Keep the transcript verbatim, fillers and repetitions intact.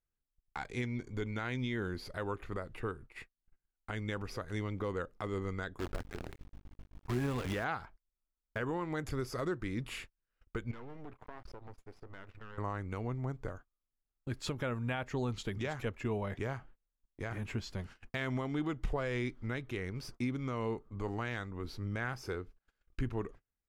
in the nine years I worked for that church, I never saw anyone go there other than that group activity. Really? Yeah. Everyone went to this other beach, but no one would cross almost this imaginary line. No one went there. Like some kind of natural instinct yeah. just kept you away. Yeah. Yeah. Interesting. And when we would play night games, even though the land was massive, people would